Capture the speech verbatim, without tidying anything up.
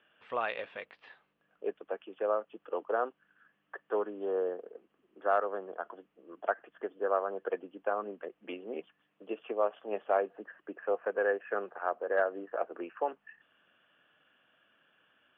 Fly Effect. Je to taký vzdelávací program, ktorý je zároveň ako praktické vzdelávanie pre digitálny biznis, kde si vlastne Sidex, Pixel Federation, há bé Reavis a Zlifon